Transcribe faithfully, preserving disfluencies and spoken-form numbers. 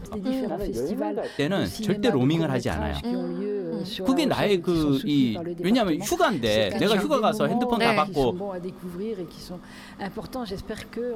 때는 절대 로밍을 하지 않아요. 음. 그게 나의 그 이 왜냐하면 휴가인데 내가 휴가 가서 핸드폰 네. 다 받고